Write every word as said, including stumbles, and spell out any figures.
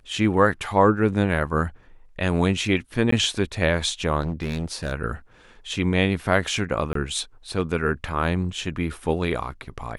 She worked harder than ever, and when she had finished the task John Dean set her, she manufactured others so that her time should be fully occupied.